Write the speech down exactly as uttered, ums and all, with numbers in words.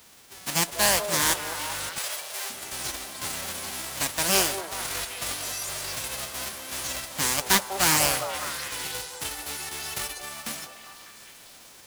ดอกเตอรครับแบตเตอรี่สายปลั๊กไฟ